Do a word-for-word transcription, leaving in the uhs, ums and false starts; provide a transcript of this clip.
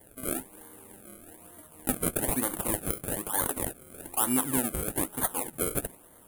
I'm not going to